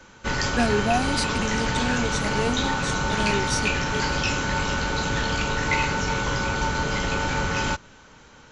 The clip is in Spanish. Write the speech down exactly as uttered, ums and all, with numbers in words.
Galván escribió todos los arreglos para el septeto.